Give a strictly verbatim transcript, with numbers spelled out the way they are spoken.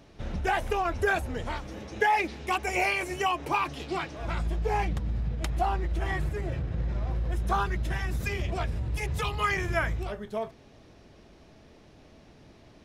That's our investment. They got their hands in your pocket. What? Today, it's time to cash in. It's time to cash in. What? Get your money today. Like we talked.